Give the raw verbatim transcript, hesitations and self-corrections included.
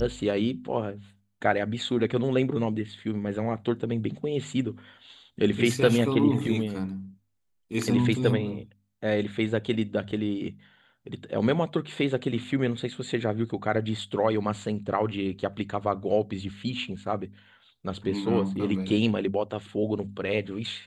E aí, porra, cara, é absurdo. É que eu não lembro o nome desse filme, mas é um ator também bem conhecido. Ele fez Esse também acho que eu aquele não vi, filme. cara. Esse eu Ele não fez tô também. lembrando. É, ele fez aquele, daquele. Ele, é o mesmo ator que fez aquele filme. Eu não sei se você já viu que o cara destrói uma central de que aplicava golpes de phishing, sabe? Nas pessoas. Não, E ele também. queima, ele bota fogo no prédio. Ixi,